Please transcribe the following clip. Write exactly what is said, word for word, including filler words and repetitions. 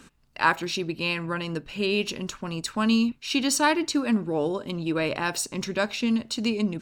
After she began running the page in twenty twenty, she decided to enroll in U A F's Introduction to the